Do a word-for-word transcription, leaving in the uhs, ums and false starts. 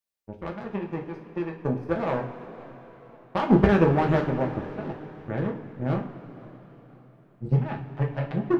So imagine if they just did it themselves, probably better than one half of one percent, right? You know? Yeah, I, I think